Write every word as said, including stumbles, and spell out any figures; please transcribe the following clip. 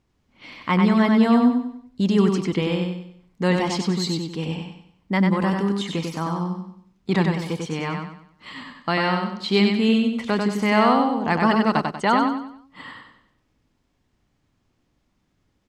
안녕 안녕 이리 오지 그래 널 다시 볼 수 있게 난 뭐라도 주겠어 이런 메시지예요. 어여 지엠피 틀어주세요 라고 하는 것 같죠?